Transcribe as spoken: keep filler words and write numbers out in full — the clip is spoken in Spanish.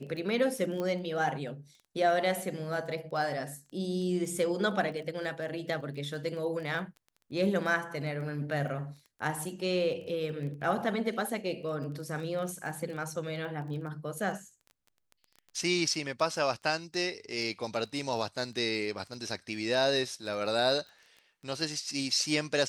primero se mude en mi barrio y ahora se mudó a tres cuadras. Y segundo, para que tenga una perrita, porque yo tengo una y es lo más tener un perro. Así que, eh, ¿a vos también te pasa que con tus amigos hacen más o menos las mismas cosas? Sí, sí, me pasa bastante. Eh, compartimos bastante, bastantes actividades, la verdad. No sé si, si siempre